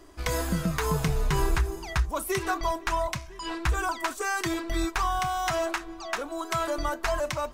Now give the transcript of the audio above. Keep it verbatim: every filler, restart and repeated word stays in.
Voici ton compo, c'est le prochain du pivot. Le monde, le matin, le papa.